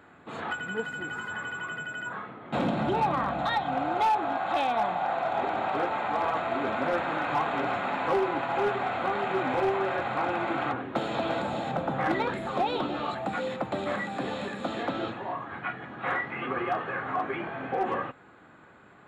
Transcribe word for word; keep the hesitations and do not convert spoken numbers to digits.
Misses. Yeah, I know you can. Let's rock the American Congress, showing thirty tons or more at a time to time. Next stage. Anybody out there, copy? Over.